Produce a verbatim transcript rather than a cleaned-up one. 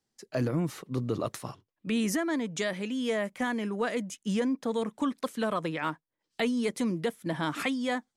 العنف ضد الأطفال. بزمن الجاهلية كان الوأد ينتظر كل طفلة رضيعة أي يتم دفنها حية